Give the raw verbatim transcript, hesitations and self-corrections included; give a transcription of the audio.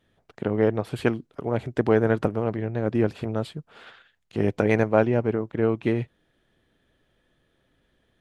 Creo que no sé si al- alguna gente puede tener tal vez una opinión negativa del gimnasio, que está bien, es válida, pero creo que